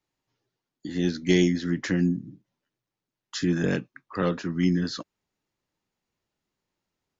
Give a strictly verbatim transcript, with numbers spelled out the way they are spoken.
His gaze returned to that crouched Venus